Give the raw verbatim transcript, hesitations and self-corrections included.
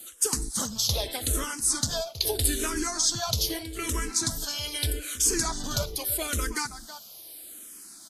Punch like a Francie, put it on your, she a tremble when she feel it. See a pray to Father God.